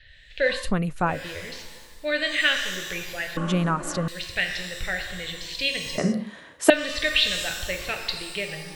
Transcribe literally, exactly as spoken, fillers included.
First twenty-five years, more than half of the brief life of Jane Austen, were spent in the parsonage of Steventon. Some description of that place ought to be given.